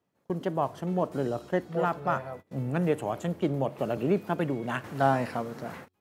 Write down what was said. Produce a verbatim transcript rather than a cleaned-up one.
คุณจะบอกฉันหมดเลยเหรอเคล็ดลับอ่ะงั้นเดี๋ยวขอฉันกินหมดก่อนแล้วเดี๋ยวรีบเข้าไปดูนะได้ครับอาจารย์